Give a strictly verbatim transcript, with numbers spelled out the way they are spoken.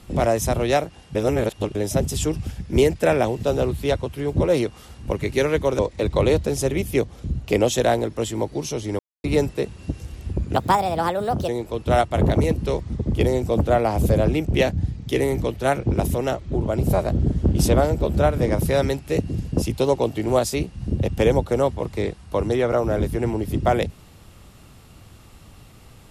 para desarrollar Bedones el ensanche sur mientras la Junta de Andalucía construye un colegio, porque quiero recordar, el colegio está en servicio, que no será en el próximo curso, sino en el siguiente. Los padres de los alumnos quieren encontrar aparcamientos, quieren encontrar las aceras limpias, quieren encontrar la zona urbanizada y se van a encontrar, desgraciadamente, si todo continúa así, esperemos que no, porque por medio habrá unas elecciones municipales